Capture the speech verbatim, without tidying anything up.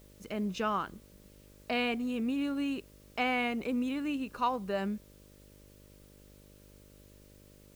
and John. And he immediately, and immediately he called them